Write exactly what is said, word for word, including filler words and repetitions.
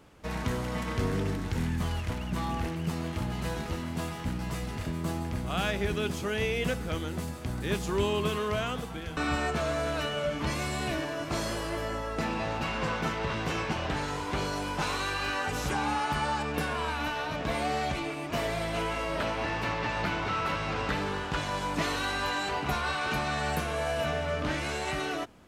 I hear the train a-comin', it's rolling around the bend. I shot my baby down by the river.